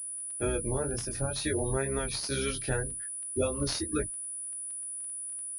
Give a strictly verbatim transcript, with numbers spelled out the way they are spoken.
Evet, maalesef her şeyi onlinelaştırırken yanlışlıkla